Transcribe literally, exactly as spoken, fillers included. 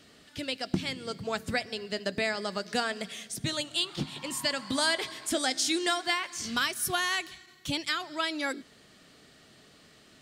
can make a pen look more threatening than the barrel of a gun, spilling ink instead of blood to let you know that my swag can outrun your